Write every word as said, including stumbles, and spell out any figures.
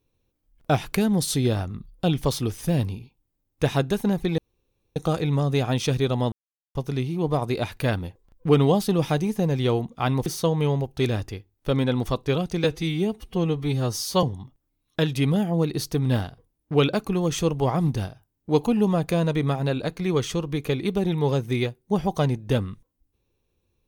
أحكام الصيام الفصل الثاني. تحدثنا في اللقاء الماضي عن شهر رمضان فضله وبعض أحكامه، ونواصل حديثنا اليوم عن مفطرات الصوم ومبطلاته. فمن المفطرات التي يبطل بها الصوم الجماع والاستمناء والأكل والشرب عمدا، وكل ما كان بمعنى الأكل والشرب كالإبر المغذية وحقن الدم.